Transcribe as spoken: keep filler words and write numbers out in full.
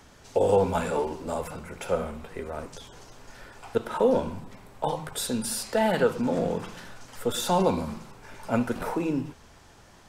All my old love had returned, he writes. The poem opts instead of Maud for Solomon and the Queen.